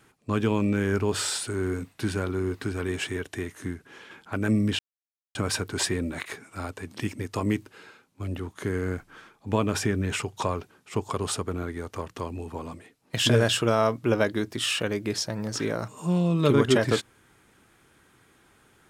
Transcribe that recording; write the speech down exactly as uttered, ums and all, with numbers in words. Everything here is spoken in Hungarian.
nagyon rossz tüzelő, tüzelési értékű, hát nem is nevezhető szénnek, tehát egy lignit, amit mondjuk a barna szénnél sokkal, sokkal rosszabb energiatartalmú valami. És ráadásul a levegőt is eléggé szennyezi a, a levegőt is